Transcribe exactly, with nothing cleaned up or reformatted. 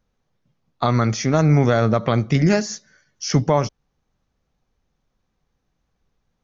El mencionat model de plantilles suposa